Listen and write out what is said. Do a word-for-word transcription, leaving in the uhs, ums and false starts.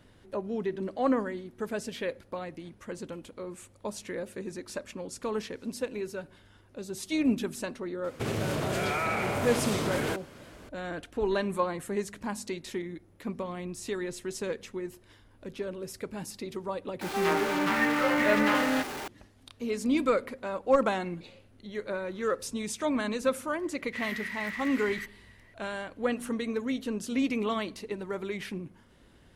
awarded an honorary professorship by the President of Austria for his exceptional scholarship. And certainly as a as a student of Central Europe, uh, I'm personally grateful uh, to Paul Lenvai for his capacity to combine serious research with a journalist's capacity to write like a human being. Um, his new book, uh, Orban, uh, Europe's New Strongman, is a forensic account of how Hungary uh, went from being the region's leading light in the revolution